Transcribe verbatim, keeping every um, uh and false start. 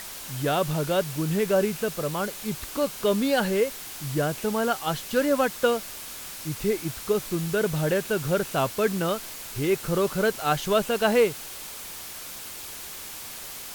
या भागात गुन्हेगारीचं प्रमाण इतकं कमी आहे याचं मला आश्चर्य वाटतं. इथे इतकं सुंदर भाड्याचं घर सापडणं हे खरोखरच आश्वासक आहे.